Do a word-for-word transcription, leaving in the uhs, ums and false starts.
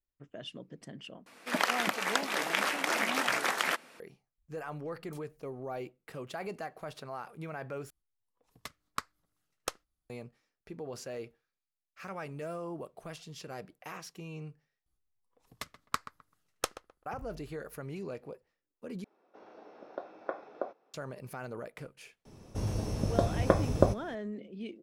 professional potential. That I'm working with the right coach. I get that question a lot. You and I both. And people will say, how do I know? What questions should I be asking? But I'd love to hear it from you. Like, what, what did you discernment in finding the right coach? Well, I think one, you